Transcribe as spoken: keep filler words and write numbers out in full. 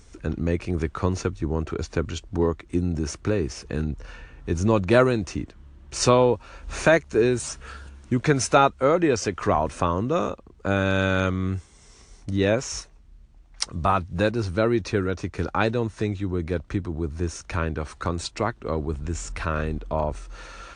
and making the concept you want to establish work in this place. And it's not guaranteed. So fact is, you can start early as a crowdfounder, um, yes, but that is very theoretical. I don't think you will get people with this kind of construct or with this kind of